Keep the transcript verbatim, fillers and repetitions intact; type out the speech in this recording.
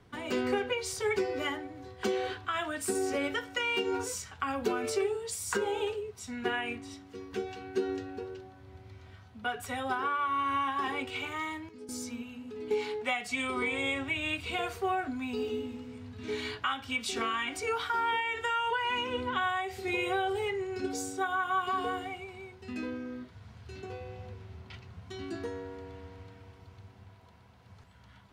I could be certain then I would say the things I want to say tonight, but till I can see that you really care for me, I'll keep trying to hide the way I feel inside.